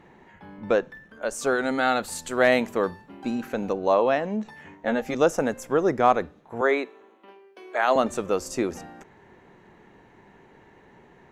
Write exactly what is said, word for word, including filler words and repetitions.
but a certain amount of strength or beef in the low end. And if you listen, it's really got a great balance of those two.